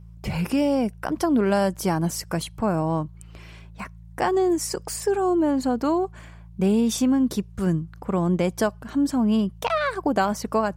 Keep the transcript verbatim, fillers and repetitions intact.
되게 깜짝 놀라지 않았을까 싶어요. 약간은 쑥스러우면서도 내심은 기쁜 그런 내적 함성이 까 하고 나왔을 것 같아요.